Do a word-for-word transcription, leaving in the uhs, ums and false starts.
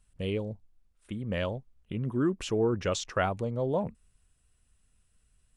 male, female, in groups, or just traveling alone.